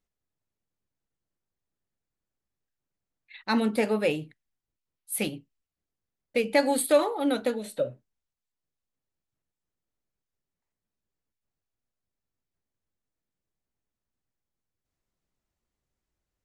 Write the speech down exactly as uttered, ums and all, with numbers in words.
A Montego Bay, sí. ¿Te, te gustó o no te gustó?